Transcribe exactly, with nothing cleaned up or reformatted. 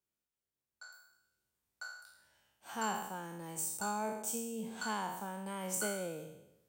Have a nice party, have a nice day.